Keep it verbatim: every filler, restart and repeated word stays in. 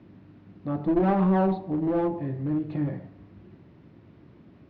Natura House, Omron and Manicare